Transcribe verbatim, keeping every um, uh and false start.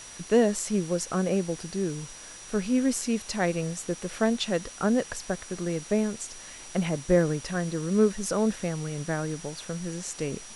But this he was unable to do, for he received tidings that the French had unexpectedly advanced, and had barely time to remove his own family and valuables from his estate.